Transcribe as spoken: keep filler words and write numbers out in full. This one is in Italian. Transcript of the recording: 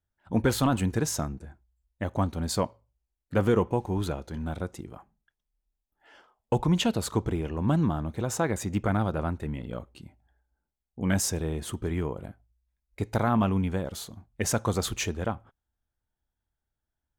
Un personaggio interessante e, a quanto ne so, davvero poco usato in narrativa. Ho cominciato a scoprirlo man mano che la saga si dipanava davanti ai miei occhi. Un essere superiore, che trama l'universo e sa cosa succederà.